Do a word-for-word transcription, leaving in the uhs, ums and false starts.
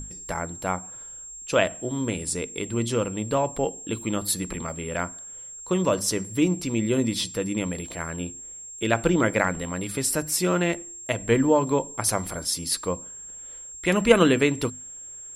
settanta, cioè un mese e due giorni dopo l'equinozio di primavera. Coinvolse venti milioni di cittadini americani e la prima grande manifestazione ebbe luogo a San Francisco. Piano piano l'evento